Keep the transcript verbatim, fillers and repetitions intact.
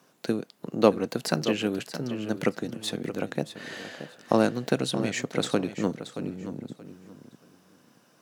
Ти, добре, ти в центрі живеш, ти не прокинувся від ракет, але ну, ти розумієш, що происходить, ну,